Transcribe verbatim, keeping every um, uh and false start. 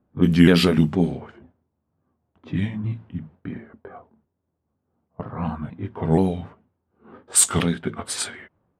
Где же любовь? Тени и пепел, раны и кровь скрыты от света.